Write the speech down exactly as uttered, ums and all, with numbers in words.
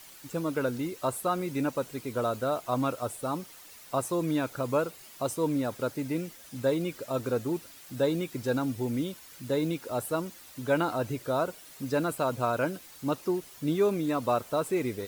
ಮಾಧ್ಯಮಗಳಲ್ಲಿ ಅಸ್ಸಾಮಿ ದಿನಪತ್ರಿಕೆಗಳಾದ ಅಮರ್ ಅಸ್ಸಾಂ, ಅಸೋಮಿಯಾ ಖಬರ್, ಅಸೋಮಿಯಾ ಪ್ರತಿದಿನ್, ದೈನಿಕ್ ಅಗ್ರದೂತ್, ದೈನಿಕ್ ಜನಂಭೂಮಿ, ದೈನಿಕ್ ಅಸಮ್, ಗಣ ಅಧಿಕಾರ್, ಜನಸಾಧಾರಣ್ ಮತ್ತು ನಿಯೋಮಿಯಾ ಬಾರ್ತಾ ಸೇರಿವೆ.